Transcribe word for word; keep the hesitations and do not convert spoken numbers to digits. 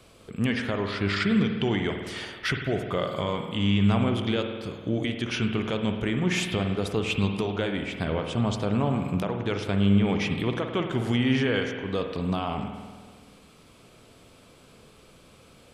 Не очень хорошие шины, Тойо, шиповка. И, на мой взгляд, у этих шин только одно преимущество, они достаточно долговечные, а во всем остальном дорогу держат они не очень. И вот как только выезжаешь куда-то на